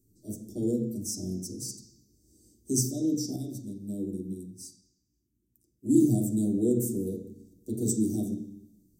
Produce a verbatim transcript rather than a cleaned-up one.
of poet and scientist. His fellow tribesmen know what he means. We have no word for it because we haven't